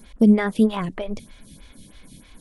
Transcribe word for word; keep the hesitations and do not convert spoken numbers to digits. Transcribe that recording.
but nothing happened.